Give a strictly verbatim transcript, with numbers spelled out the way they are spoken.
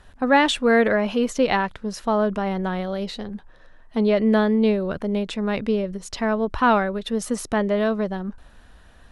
A rash word or a hasty act was followed by annihilation, and yet none knew what the nature might be of this terrible power which was suspended over them.